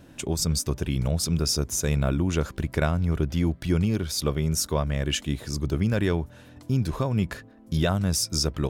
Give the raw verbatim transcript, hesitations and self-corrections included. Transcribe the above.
osemsto triinosemdeset se je na Lužah pri Kranju rodil pionir slovensko-ameriških zgodovinarjev in duhovnik Janez Zaplot.